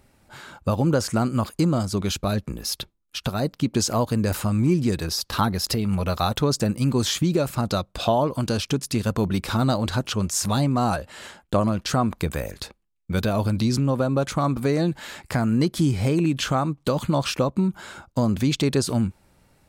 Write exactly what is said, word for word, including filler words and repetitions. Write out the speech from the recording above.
Warum das Land noch immer so gespalten ist. Streit gibt es auch in der Familie des Tagesthemenmoderators, denn Ingos Schwiegervater Paul unterstützt die Republikaner und hat schon zweimal Donald Trump gewählt. Wird er auch in diesem November Trump wählen? Kann Nikki Haley Trump doch noch stoppen? Und wie steht es um